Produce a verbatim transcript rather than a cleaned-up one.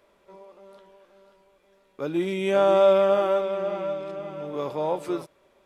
وليا وحافظ